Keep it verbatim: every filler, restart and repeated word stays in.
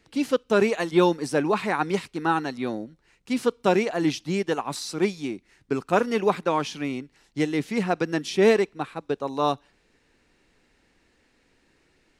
كيف الطريقة اليوم إذا الوحي عم يحكي معنا اليوم، كيف الطريقة الجديدة العصرية بالقرن الواحد وعشرين يلي فيها بدنا نشارك محبة الله